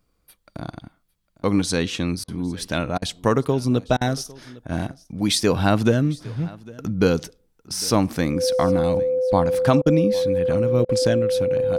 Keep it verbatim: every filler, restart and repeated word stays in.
uh, organizations who standardized protocols in the past. Uh, we still have them, but some things are now part of companies and they don't have open standards, so they